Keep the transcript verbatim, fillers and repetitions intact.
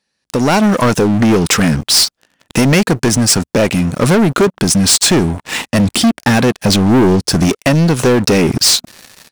The latter are the real tramps. They make a business of begging, a very good business too, and keep at it as a rule to the end of their days.